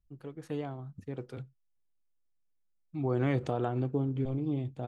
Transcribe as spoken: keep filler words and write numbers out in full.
creo que se llama, ¿cierto? Bueno, yo estaba hablando con Johnny y estaba